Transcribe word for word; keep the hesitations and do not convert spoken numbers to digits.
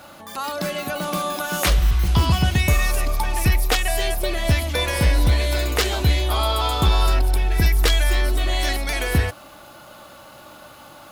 Already gone on my way. All I need is six minutes, six minutes, six minutes, six minutes, six minutes, and kill me all. Six minutes, six minutes, six minutes.